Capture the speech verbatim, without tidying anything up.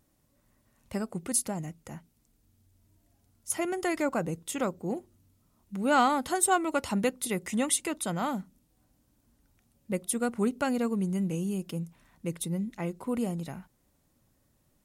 배가 고프지도 않았다. 삶은 달걀과 맥주라고? 뭐야, 탄수화물과 단백질의 균형식이었잖아. 맥주가 보리빵이라고 믿는 메이에겐 맥주는 알코올이 아니라